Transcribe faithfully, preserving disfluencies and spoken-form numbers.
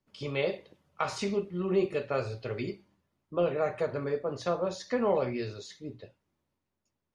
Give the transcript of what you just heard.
Quimet, has sigut l'únic que t'has atrevit, malgrat que també pensaves que no l'havies escrita.